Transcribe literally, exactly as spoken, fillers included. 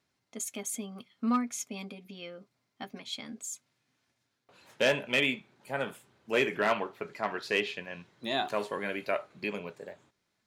discussing more expanded view of missions. Ben, maybe kind of lay the groundwork for the conversation and yeah. tell us what we're going to be ta- dealing with today.